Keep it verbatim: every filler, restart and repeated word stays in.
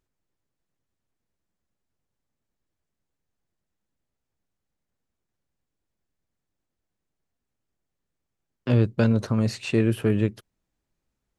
Evet, ben de tam Eskişehir'i söyleyecektim.